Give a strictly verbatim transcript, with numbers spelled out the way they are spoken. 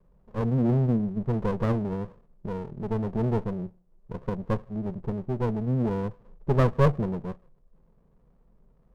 Og lige inden vi, vi kan gå i gang med, med, med den agenda, som jeg får den første lige, vi kan se, hvad vi lige, øh, det var først, man må godt.